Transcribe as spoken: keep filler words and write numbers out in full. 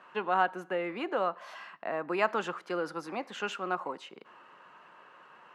дуже багато з нею відео, бо я теж хотіла зрозуміти, що ж вона хоче.